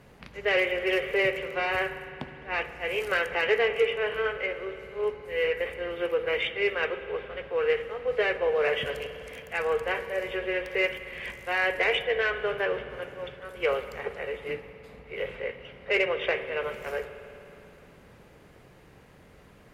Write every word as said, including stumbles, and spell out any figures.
در جزیره صفر و سردترین منطقه در کشور هم امروز صبح مثل روز گذشته مربوط به استان کردستان بود در بابارشانی دوازده درجه زیر صفر و دشت نمدان در استان فارس هم یازده درجه زیر صفر. خیلی متشکرم از توجه.